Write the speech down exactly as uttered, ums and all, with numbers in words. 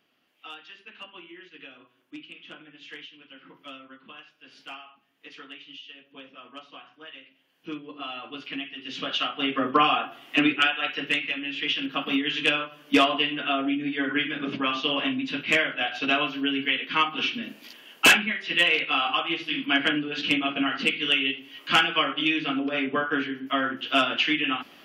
Uh, just a couple years ago, we came to administration with a uh, request to stop its relationship with uh, Russell Athletic, who uh, was connected to sweatshop labor abroad. And we, I'd like to thank the administration a couple years ago. Y'all didn't uh, renew your agreement with Russell, and we took care of that. So that was a really great accomplishment. I'm here today, uh, obviously my friend Lewis came up and articulated kind of our views on the way workers are, are uh, treated on